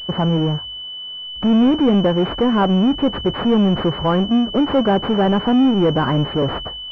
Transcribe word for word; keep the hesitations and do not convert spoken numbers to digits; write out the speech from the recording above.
Familie. Die Medienberichte haben Nikits Beziehungen zu Freunden und sogar zu seiner Familie beeinflusst.